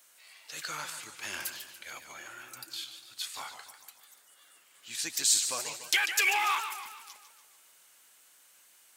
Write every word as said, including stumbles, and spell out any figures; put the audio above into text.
Take off your pants, cowboy. All right, let's, let's fuck. You think this is funny? Get them off!